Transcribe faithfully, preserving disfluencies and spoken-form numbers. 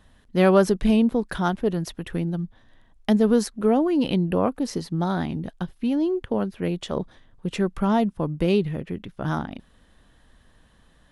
There was a painful confidence between them, and there was growing in Dorcas's mind a feeling towards Rachel which her pride forbade her to define.